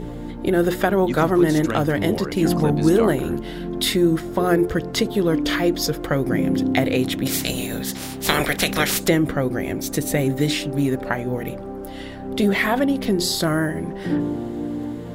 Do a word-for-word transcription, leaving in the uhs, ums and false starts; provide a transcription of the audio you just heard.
You know, the federal government and other entities were willing to fund particular types of programs at H B C Us, on particular STEM programs, to say this should be the priority. Do you have any concern